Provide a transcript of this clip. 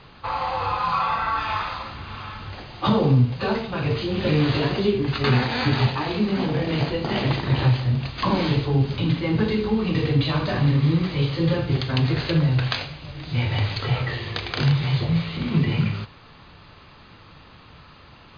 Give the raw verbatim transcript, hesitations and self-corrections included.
Home, das Magazin für den glatte Lebensweg mit der eigenen Modernesse der Extraklasse. Grand Depot, im Semper-Depot hinter dem Theater an der Wien, sechzehnten bis zwanzigsten März. Wer weiß Sex und wer sein Sinn denkt.